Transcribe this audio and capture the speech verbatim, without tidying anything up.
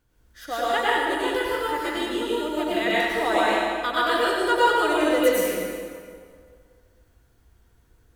সরকার উপদেষ্টা খাতে বিনিয়োগ করতে ব্যর্থ হয় আমাকে উত্তপ্ত করে তুলেছে।